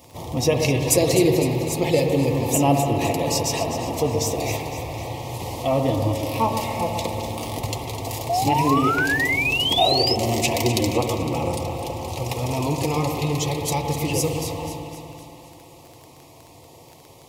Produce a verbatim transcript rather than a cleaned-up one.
مساء الخير. مساء الخير يا فندم، اسمح لي اقدم لك نفسي. انا عارف كل حاجه يا استاذ حمد، اتفضل استريح. اقعد يا نهار. حاضر حاضر. اسمح لي اقول لك ان انا مش عاجبني الرقم اللي عرضته. طب انا ممكن اعرف ايه اللي مش عاجب سعادتك فيه بالظبط؟